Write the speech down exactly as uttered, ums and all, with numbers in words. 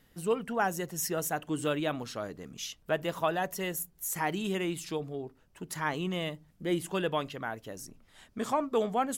ظلم تو وضعیت سیاستگذاری هم مشاهده میشه و دخالت صریح رئیس جمهور تو تعیین رئیس کل بانک مرکزی. میخوام به عنوان